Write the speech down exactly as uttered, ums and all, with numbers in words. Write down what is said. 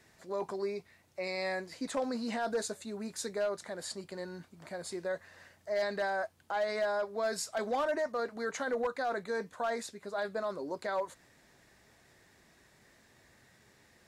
locally, and he told me he had this a few weeks ago. It's kind of sneaking in. You can kind of see it there. And uh, I uh, was I wanted it, but we were trying to work out a good price because I've been on the lookout.